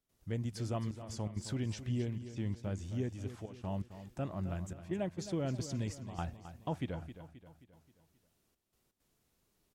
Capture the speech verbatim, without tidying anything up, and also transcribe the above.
wenn die Zusammenfassungen zu den Spielen beziehungsweise hier diese Vorschauen dann online sind. Vielen Dank fürs Zuhören, bis zum nächsten Mal. Auf Wiedersehen.